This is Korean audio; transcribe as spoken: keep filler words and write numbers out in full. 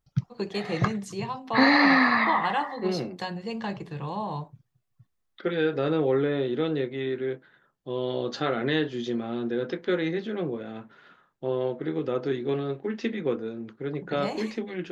그게 되는지 한번 어, 알아보고 응, 싶다는 생각이 들어. 그래. 나는 원래 이런 얘기를 어, 잘 안 해주지만 내가 특별히 해주는 거야. 어, 그리고 나도 이거는 꿀팁이거든. 그러니까 그래? 꿀팁을